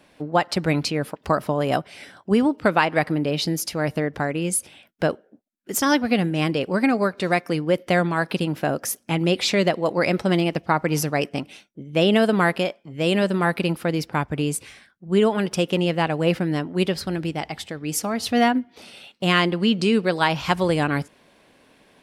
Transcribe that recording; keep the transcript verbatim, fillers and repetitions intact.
what to bring to your portfolio. We will provide recommendations to our third parties, but it's not like we're going to mandate. We're going to work directly with their marketing folks and make sure that what we're implementing at the property is the right thing. They know the market. They know the marketing for these properties. We don't want to take any of that away from them. We just want to be that extra resource for them. And we do rely heavily on our